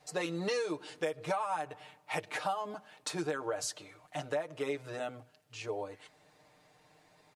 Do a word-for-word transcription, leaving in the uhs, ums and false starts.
They knew that God had come to their rescue, and that gave them joy.